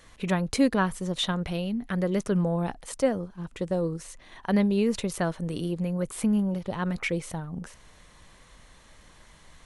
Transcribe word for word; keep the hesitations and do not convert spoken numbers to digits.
She drank two glasses of champagne and a little more still after those, and amused herself in the evening with singing little amatory songs.